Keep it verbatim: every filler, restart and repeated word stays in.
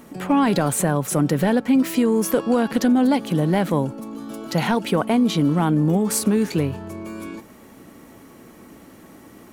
pride ourselves on developing fuels that work at a molecular level to help your engine run more smoothly.